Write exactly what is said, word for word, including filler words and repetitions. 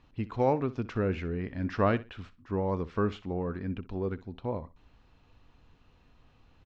He called at the Treasury and tried to draw the First Lord into political talk.